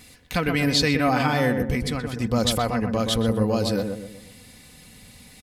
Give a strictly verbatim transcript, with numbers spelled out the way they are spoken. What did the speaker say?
come to me and say, you know, I hired or paid two hundred fifty bucks, five hundred bucks, whatever it was, uh,